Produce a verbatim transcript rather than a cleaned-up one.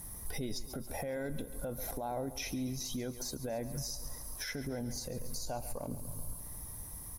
Paste prepared of flour, cheese, yolks of eggs, sugar and saffron.